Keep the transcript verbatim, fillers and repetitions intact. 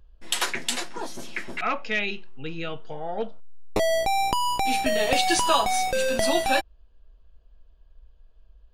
Okay, Leopold. Ich bin der echte Stars. Ich bin so fett.